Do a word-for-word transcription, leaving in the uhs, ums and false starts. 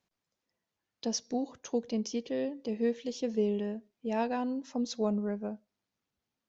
Das Buch trug den Titel "Der höfliche Wilde: Jagan vom Swan River".